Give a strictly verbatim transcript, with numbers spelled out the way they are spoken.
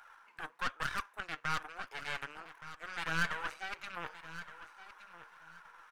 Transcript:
goɗɗo hakkunde baba mum e nene mum ummiraɗo o heedimo